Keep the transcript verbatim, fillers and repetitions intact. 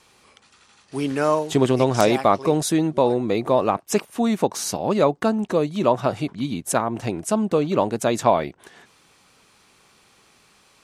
川普總統喺白宮宣布，美國立即恢復所有根據伊朗核協議而暫停針對伊朗嘅制裁。